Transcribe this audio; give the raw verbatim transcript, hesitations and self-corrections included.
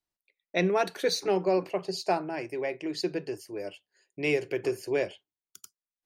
Enwad Cristnogol Protestannaidd yw Eglwys y Bedyddwyr neu'r Bedyddwyr.